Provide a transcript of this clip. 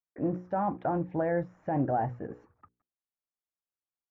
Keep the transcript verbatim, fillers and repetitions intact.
and stomped on Flair's sunglasses.